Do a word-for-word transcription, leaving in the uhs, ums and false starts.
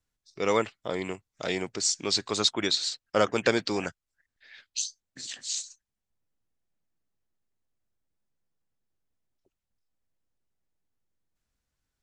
Pero bueno, ahí no, ahí no, pues no sé, cosas curiosas. Ahora cuéntame tú una.